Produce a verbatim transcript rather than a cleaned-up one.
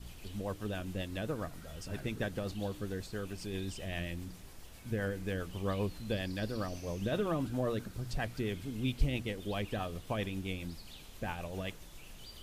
does more for them than NetherRealm does. I think that does more for their services and their their growth than NetherRealm will. NetherRealm's more like a protective, we can't get wiped out of the fighting game battle. Like,